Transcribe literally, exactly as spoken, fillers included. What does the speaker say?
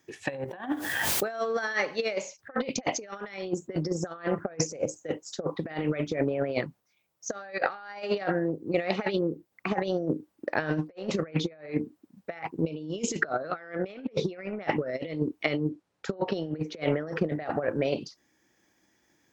further? Well, uh, yes, Project Tazione is the design process that's talked about in Reggio Emilia. So I, um, you know, having having um, been to Reggio back many years ago, I remember hearing that word and, and talking with Jan Milliken about what it meant.